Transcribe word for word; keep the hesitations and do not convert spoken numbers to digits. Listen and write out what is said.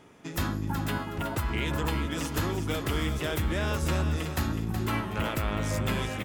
И друг без друга быть обязаны на разных